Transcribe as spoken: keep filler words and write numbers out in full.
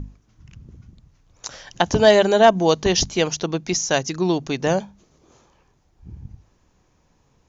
А ты, наверное, работаешь тем, чтобы писать, глупый, да?